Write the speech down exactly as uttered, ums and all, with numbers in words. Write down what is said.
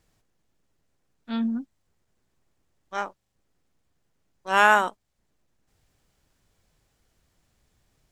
Ujú. Wow, wow.